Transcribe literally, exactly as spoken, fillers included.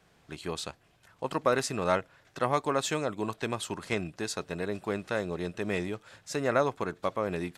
religiosa. Otro padre sinodal trajo a colación algunos temas urgentes a tener en cuenta en Oriente Medio, señalados por el Papa Benedicto